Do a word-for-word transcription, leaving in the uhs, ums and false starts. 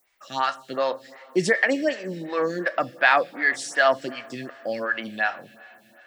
hospital. Is there anything that you learned about yourself that you didn't already know?